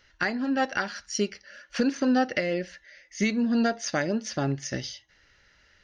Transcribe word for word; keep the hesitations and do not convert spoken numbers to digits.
einhundertachtzig fünfhundertelf siebenhundertzweiundzwanzig.